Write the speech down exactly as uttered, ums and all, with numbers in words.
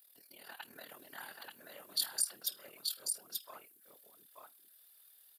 Ihre Anmeldung innerhalb der Anmeldungsfrist hinzulegen für uns Botten.